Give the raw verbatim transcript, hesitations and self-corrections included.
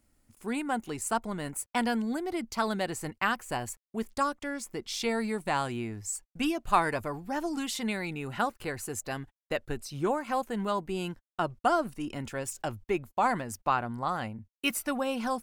free monthly supplements, and unlimited telemedicine access with doctors that share your values. Be a part of a revolutionary new healthcare system that puts your health and well-being above the interests of Big Pharma's bottom line. It's the way health